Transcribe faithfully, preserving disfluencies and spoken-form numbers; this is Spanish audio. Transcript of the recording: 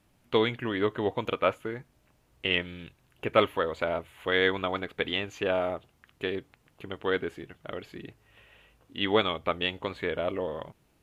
todo incluido que vos contrataste, em, ¿qué tal fue? O sea, ¿fue una buena experiencia? ¿Qué, qué me puedes decir? A ver si... Y bueno, también considerarlo.